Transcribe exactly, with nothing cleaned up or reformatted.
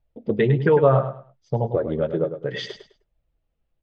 ちょっと勉強がその子は苦手だったりして。